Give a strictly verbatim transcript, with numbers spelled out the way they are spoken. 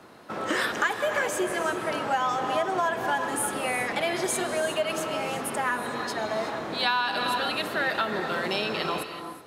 I think our season went pretty well. We had a lot of fun this year, and it was just a really good experience to have with each other. Yeah, it was really good for um, learning and also